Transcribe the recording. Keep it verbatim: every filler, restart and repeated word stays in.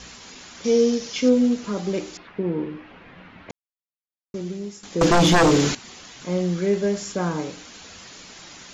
Taichung Public School, Police Division, and Riverside.